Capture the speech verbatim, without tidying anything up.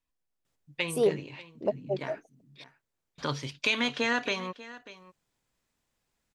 veinte días. Ya. Entonces, ¿qué me queda pendiente?